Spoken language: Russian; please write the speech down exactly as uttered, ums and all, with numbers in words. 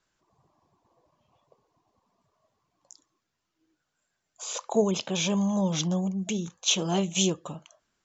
сколько же можно убить человека